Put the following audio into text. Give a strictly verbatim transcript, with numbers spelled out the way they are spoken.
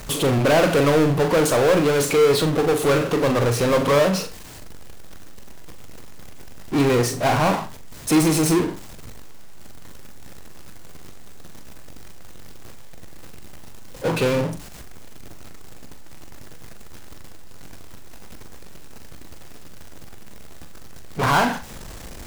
acostumbrarte, ¿no? Un poco al sabor, ya ves que es un poco fuerte cuando recién lo pruebas. Y ves, ajá, sí, sí, sí, sí. Ok, ajá,